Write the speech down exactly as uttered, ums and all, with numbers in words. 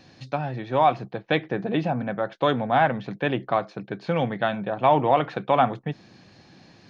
mis tahes visuaalsete efektide lisamine peaks toimuma äärmiselt delikaatselt, et sõnumikandja laulu algset olemust mitte